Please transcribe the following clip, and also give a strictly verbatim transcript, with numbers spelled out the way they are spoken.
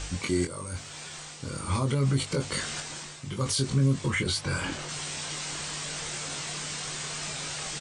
díky, ale hádal bych tak dvacet minut po šesté.